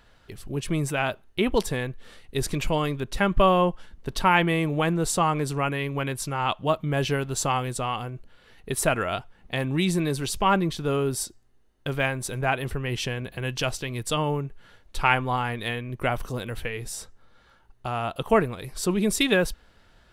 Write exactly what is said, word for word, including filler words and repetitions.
which means that Ableton is controlling the tempo, the timing, when the song is running, when it's not, what measure the song is on, et cetera. And Reason is responding to those events and that information and adjusting its own timeline and graphical interface uh, accordingly. So we can see this.